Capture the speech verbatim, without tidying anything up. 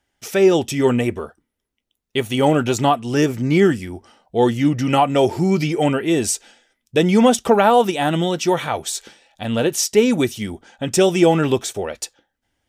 fail to your neighbor. If the owner does not live near you, or you do not know who the owner is, then you must corral the animal at your house and let it stay with you until the owner looks for it.